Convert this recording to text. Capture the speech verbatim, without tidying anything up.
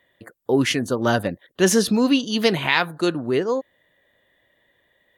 Ocean's Eleven. Does this movie even have goodwill?